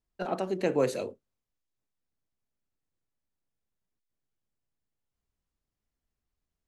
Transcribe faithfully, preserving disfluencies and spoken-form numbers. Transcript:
اعتقد كده كويس قوي.